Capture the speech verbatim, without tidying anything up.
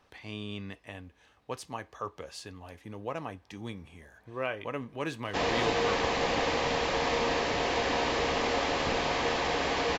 pain and what's my purpose in life? You know, what am I doing here? Right. What am, what is my real purpose?